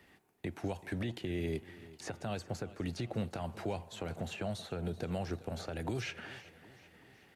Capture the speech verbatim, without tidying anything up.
les pouvoirs publics et certains responsables politiques ont un poids sur la conscience, notamment je pense à la gauche.